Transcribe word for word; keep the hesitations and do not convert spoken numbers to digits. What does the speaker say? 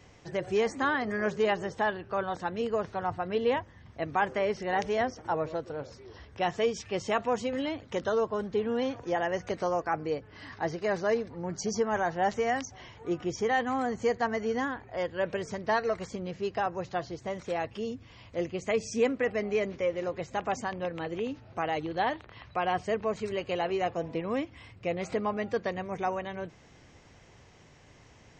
De fiesta, en unos días de estar con los amigos, con la familia, en parte es gracias a vosotros, que hacéis que sea posible que todo continúe y a la vez que todo cambie. Así que os doy muchísimas las gracias y quisiera, ¿no?, en cierta medida, eh, representar lo que significa vuestra asistencia aquí, el que estáis siempre pendiente de lo que está pasando en Madrid para ayudar, para hacer posible que la vida continúe, que en este momento tenemos la buena noticia